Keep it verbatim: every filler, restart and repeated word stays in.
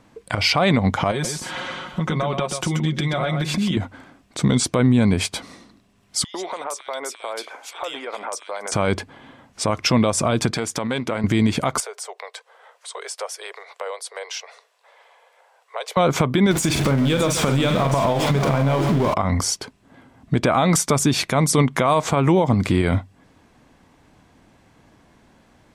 Erscheinung heiß. Und genau das tun die Dinge eigentlich nie. Zumindest bei mir nicht. Suchen hat seine Zeit, verlieren hat seine Zeit, sagt schon das Alte Testament ein wenig achselzuckend. So ist das eben bei uns Menschen. Manchmal verbindet sich bei mir das Verlieren aber auch mit einer Urangst. Mit der Angst, dass ich ganz und gar verloren gehe.